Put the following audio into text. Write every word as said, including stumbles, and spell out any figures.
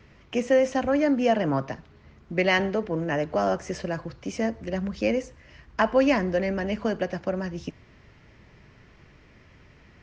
que se desarrollan vía remota, velando por un adecuado acceso a la justicia de las mujeres, apoyando en el manejo de plataformas digitales.